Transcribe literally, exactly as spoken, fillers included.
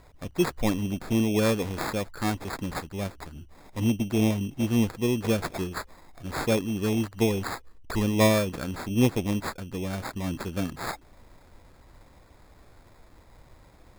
At this point he became aware that his self-consciousness had left him, and he began, even with little gestures and a slightly raised voice, to enlarge on the significance of the last month's events.